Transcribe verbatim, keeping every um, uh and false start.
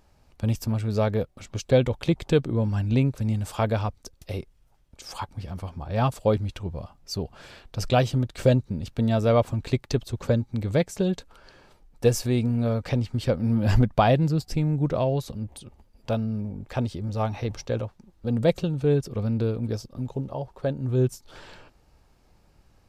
Wenn ich zum Beispiel sage, bestellt doch Clicktip über meinen Link, wenn ihr eine Frage habt, ey, frag mich einfach mal, ja, freue ich mich drüber. So, das gleiche mit Quenten. Ich bin ja selber von Clicktip zu Quenten gewechselt, deswegen äh, kenne ich mich ja mit beiden Systemen gut aus und dann kann ich eben sagen, hey, bestell doch, wenn du wechseln willst oder wenn du irgendwie aus einem Grund auch Quenten willst,